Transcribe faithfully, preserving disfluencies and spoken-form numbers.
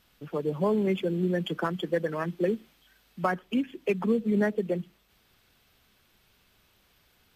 for the whole nation, women to come together in one place. But if a group united themselves